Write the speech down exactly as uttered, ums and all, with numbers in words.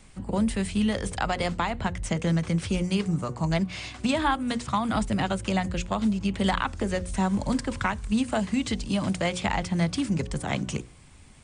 Grund für viele ist aber der Beipackzettel mit den vielen Nebenwirkungen. Wir haben mit Frauen aus dem R S G-Land gesprochen, die die Pille abgesetzt haben und gefragt, wie verhütet ihr und welche Alternativen gibt es eigentlich?